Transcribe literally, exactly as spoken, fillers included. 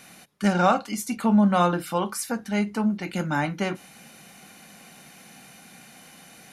Der Rat ist die kommunale Volksvertretung der Gemeinde